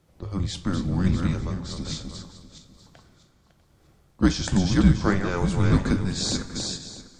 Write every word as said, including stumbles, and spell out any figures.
The Holy Spirit will really be amongst us. Gracious Lord, we do pray now as we look at this